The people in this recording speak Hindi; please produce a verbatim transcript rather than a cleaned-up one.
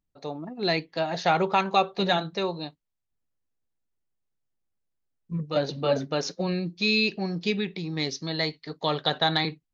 तो मैं लाइक शाहरुख खान को आप तो जानते होंगे। बस बस बस उनकी उनकी भी टीम है इसमें, लाइक कोलकाता नाइट